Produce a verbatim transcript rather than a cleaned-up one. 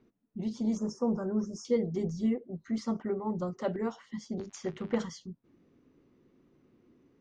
L'utilisation d'un logiciel dédié ou plus simplement d'un tableur facilite cette opération.